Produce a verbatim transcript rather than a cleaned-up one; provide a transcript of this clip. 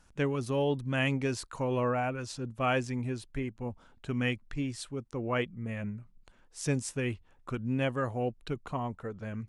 There was old Mangus Coloradus advising his people to make peace with the white men, since they could never hope to conquer them